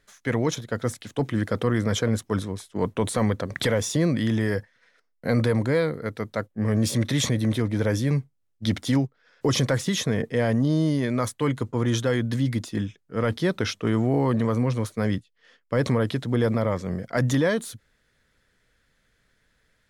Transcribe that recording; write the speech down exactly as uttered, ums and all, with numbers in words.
в первую очередь как раз-таки в топливе, которое изначально использовалось. Вот тот самый там керосин или эн дэ эм гэ, это так несимметричный диметилгидрозин, гептил, очень токсичные, и они настолько повреждают двигатель ракеты, что его невозможно восстановить. Поэтому ракеты были одноразовыми. Отделяются